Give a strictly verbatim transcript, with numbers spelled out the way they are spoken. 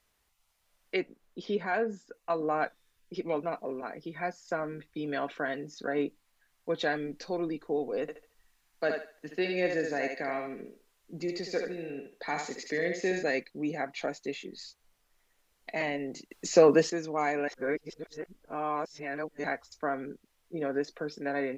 it he has a lot, he, well, not a lot. He has some female friends, right? Which I'm totally cool with. But the thing is, is like, um, due to certain past experiences, like we have trust issues. And so this is why, like, uh, handle text from, you know, this person that I didn't